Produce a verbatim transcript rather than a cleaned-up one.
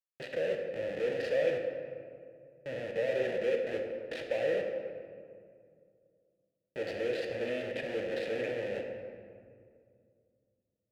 Is this lead to a decision?